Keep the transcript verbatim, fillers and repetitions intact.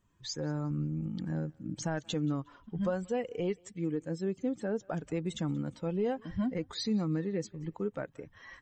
საარჩევნო უბანზე ერთ ბიულეტენზე ვიქნებით, სადაც პარტიების ჩამონათვალია ექვსი ნომერი რესპუბლიკური პარტია.